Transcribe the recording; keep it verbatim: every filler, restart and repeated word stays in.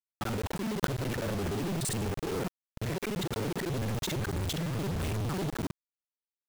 அந்த